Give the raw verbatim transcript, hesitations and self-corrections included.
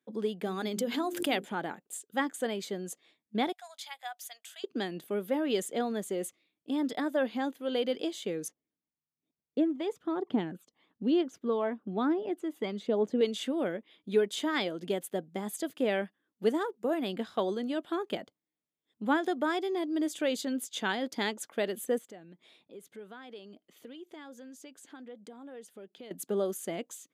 probably gone into healthcare products, vaccinations, medical checkups, and treatment for various illnesses and other health-related issues. In this podcast, we explore why it's essential to ensure your child gets the best of care without burning a hole in your pocket. While the Biden administration's child tax credit system is providing three thousand six hundred dollars for kids below six